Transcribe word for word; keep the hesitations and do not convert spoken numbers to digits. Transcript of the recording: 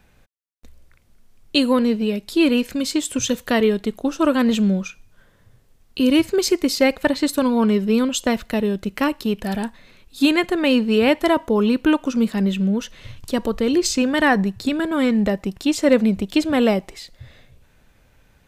Η γονιδιακή ρύθμιση στους ευκαριωτικούς οργανισμούς. Η ρύθμιση της έκφρασης των γονιδίων στα ευκαριωτικά κύτταρα γίνεται με ιδιαίτερα πολύπλοκους μηχανισμούς και αποτελεί σήμερα αντικείμενο εντατικής ερευνητικής μελέτης.